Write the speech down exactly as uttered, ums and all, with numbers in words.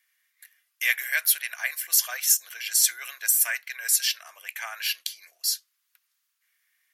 Er gehört zu den einflussreichsten Regisseuren des zeitgenössischen amerikanischen Kinos.